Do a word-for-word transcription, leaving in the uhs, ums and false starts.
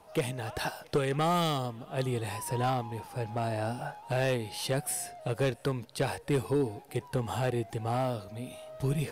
कहना था। तो इमाम अली अलैहिस्सलाम ने फरमाया, ऐ शख्स, अगर तुम चाहते हो कि तुम्हारे दिमाग में पूरी